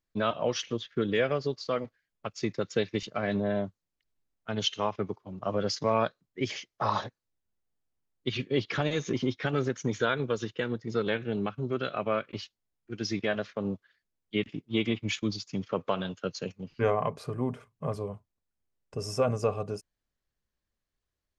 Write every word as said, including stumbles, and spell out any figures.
nach Ausschluss für Lehrer sozusagen, hat sie tatsächlich eine, eine Strafe bekommen. Aber das war, ich, ah, ich, ich kann jetzt, ich, ich kann das jetzt nicht sagen, was ich gerne mit dieser Lehrerin machen würde, aber ich würde sie gerne von jeg jeglichem Schulsystem verbannen tatsächlich. Ja, absolut. Also, das ist eine Sache, das